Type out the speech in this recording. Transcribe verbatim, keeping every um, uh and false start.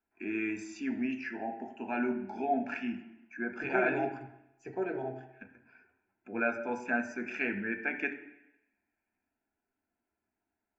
Et si oui, tu remporteras le grand prix. Tu es prêt à aller? C'est quoi le grand prix? Pour l'instant, c'est un secret, mais t'inquiète.